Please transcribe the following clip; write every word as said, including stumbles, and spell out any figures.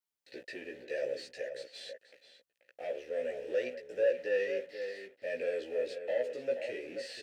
Instituted in Dallas, Texas. I was running late that day, and as was often the case,